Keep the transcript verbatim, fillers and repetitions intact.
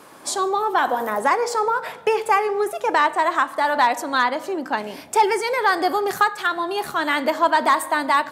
شما و با نظر شما بهترین موزیک برتر هفته رو براتون معرفی میکنیم. تلویزیون راندوو میخواد تمامی خواننده ها و دستاندرکاران